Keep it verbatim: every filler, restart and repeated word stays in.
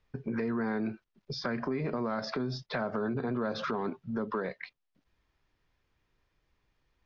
They ran Cycli Alaska's tavern and restaurant, The Brick.